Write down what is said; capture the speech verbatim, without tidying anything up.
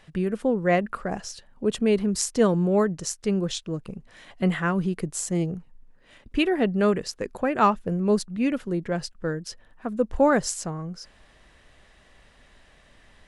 a beautiful red crest, which made him still more distinguished-looking, and how he could sing. Peter had noticed that quite often the most beautifully dressed birds have the poorest songs.